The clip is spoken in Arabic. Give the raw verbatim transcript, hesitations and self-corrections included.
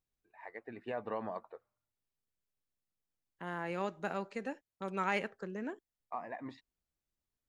الحاجات اللي فيها دراما اكتر. عياط بقى وكده نقعد نعيط كلنا. اه لا، مش